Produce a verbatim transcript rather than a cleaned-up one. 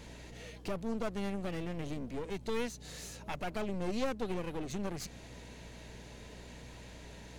que apunta a tener un Canelones limpio. Esto es atacarlo inmediato, que la recolección de residuos